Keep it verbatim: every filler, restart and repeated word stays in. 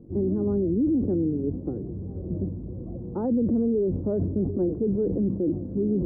And how long have you been coming to this park? I've been coming to this park since my kids were infants. We used